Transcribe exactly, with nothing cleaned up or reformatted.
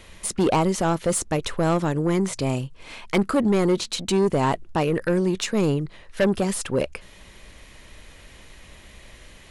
be at his office by twelve on Wednesday, and could manage to do that by an early train from Guestwick.